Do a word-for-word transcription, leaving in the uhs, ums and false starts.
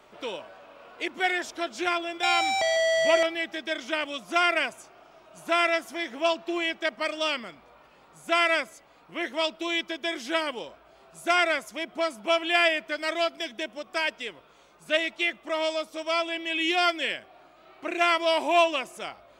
І перешкоджали нам боронити державу. Зараз, зараз ви гвалтуєте парламент. Зараз ви гвалтуєте державу. Зараз ви позбавляєте народних депутатів, за яких проголосували мільйони, право голосу.